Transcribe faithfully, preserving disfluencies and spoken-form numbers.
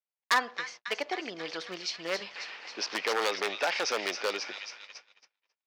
Antes de que termine el dos mil diecinueve. Explicamos las ventajas ambientales que